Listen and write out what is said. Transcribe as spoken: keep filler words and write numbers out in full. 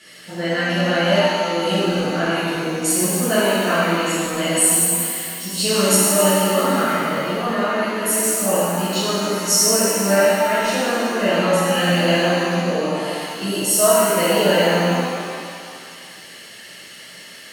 Né, naquela época eu lembro que eu parei de ver um ensino fundamental mesmo, né, assim, que tinha uma escola que eu amava, eu amava ir para essa escola, porque tinha uma professora que eu era apaixonada por ela, nossa, ela era ela era muito boa. E só que daí eu era